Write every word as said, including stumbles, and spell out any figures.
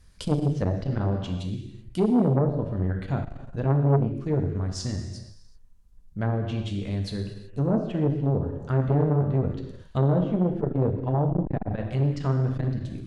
Cain said to Malagigi, "Give me a morsel from your cup, that I may be cleared of my sins." Malagigi answered, "Illustrious Lord, I dare not do it, unless you will forgive all who have at any time offended you."